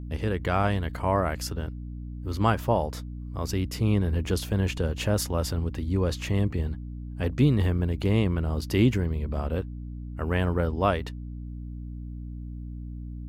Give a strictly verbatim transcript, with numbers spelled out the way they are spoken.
I hit a guy in a car accident. It was my fault. I was eighteen and had just finished a chess lesson with the U S champion. I had beaten him in a game and I was daydreaming about it. I ran a red light.